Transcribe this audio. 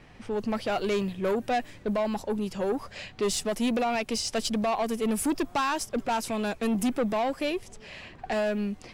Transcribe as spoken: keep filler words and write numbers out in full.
Bijvoorbeeld mag je alleen lopen, de bal mag ook niet hoog. Dus wat hier belangrijk is, is dat je de bal altijd in de voeten paast in plaats van een diepe bal geeft. Um,